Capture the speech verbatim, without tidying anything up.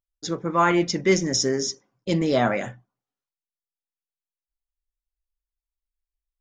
were provided to businesses in the area.